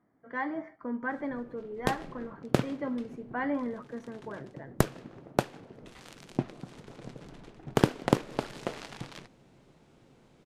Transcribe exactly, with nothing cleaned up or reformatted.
locales comparten autoridad con los distritos municipales en los que se encuentran.